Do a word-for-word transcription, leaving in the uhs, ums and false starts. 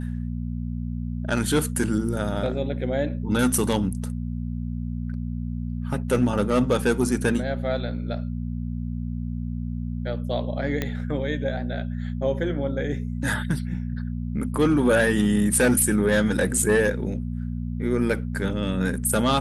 انا شفت عايز اقول لك كمان. الاغنيه اتصدمت. حتى المهرجانات بقى فيها جزء ما تاني. هي فعلا لا، كانت صعبة. ايوه أيوة. هو ايه ده؟ احنا هو فيلم ولا ايه؟ كله بقى يسلسل ويعمل اجزاء ويقول لك آه، اتسمع